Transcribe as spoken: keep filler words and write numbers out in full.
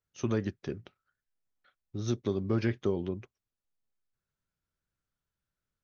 Suda gittin. Zıpladın. Böcek de oldun.